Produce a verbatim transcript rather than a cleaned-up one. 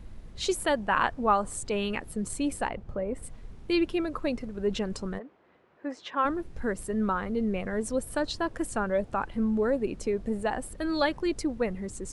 She said that, while staying at some seaside place, they became acquainted with a gentleman, whose charm of person, mind, and manners was such that Cassandra thought him worthy to possess and likely to win her sister.